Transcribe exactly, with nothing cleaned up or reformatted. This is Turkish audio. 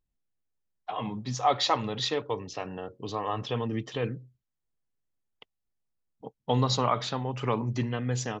Tamam biz akşamları şey yapalım seninle. O zaman antrenmanı bitirelim. Ondan sonra akşam oturalım dinlenme seansı